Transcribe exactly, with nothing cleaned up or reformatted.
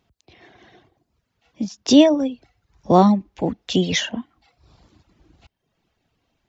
сделай лампу тише